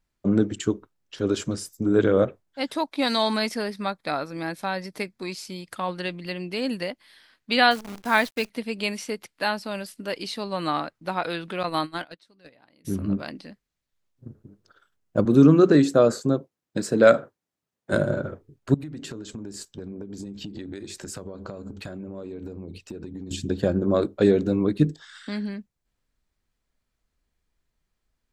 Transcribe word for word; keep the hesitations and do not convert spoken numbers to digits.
Onda birçok çalışma stilleri var. E, çok yön olmaya çalışmak lazım. Yani sadece tek bu işi kaldırabilirim değil de biraz perspektifi genişlettikten sonrasında iş olana daha özgür alanlar açılıyor yani Hı insana hı. bence. Ya bu durumda da işte aslında mesela e, bu gibi çalışma disiplinlerinde bizimki gibi işte sabah kalkıp kendime ayırdığım vakit ya da gün içinde kendime ayırdığım vakit Hı hı.